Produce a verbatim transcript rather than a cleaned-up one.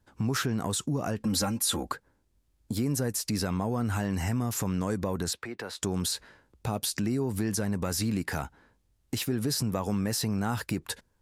Muscheln aus uraltem Sandzug. Jenseits dieser Mauern hallen Hämmer vom Neubau des Petersdoms. Papst Leo will seine Basilika. Ich will wissen, warum Messing nachgibt